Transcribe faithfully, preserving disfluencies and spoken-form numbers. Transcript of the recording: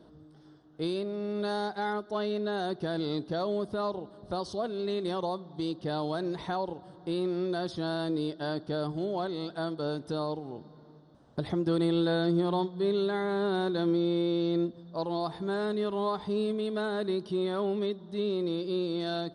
إنا أعطيناك الكوثر فصل لربك وانحر إن شانئك هو الأبتر. الحمد لله رب العالمين الرحمن الرحيم مالك يوم الدين إياك